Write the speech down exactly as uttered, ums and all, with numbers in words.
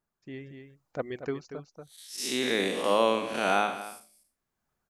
Sí, ¿también te gusta? Sí, o sea,